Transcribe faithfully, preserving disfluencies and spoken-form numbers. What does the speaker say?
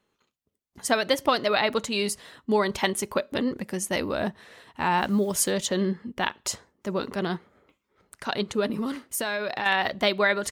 So at this point, they were able to use more intense equipment because they were uh, more certain that they weren't going to cut into anyone. So uh, they were able to